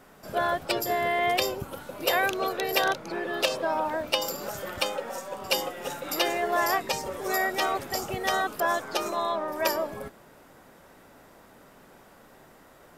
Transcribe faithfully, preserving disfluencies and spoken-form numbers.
But today we are moving up to the stars. Relax, we're not thinking about tomorrow.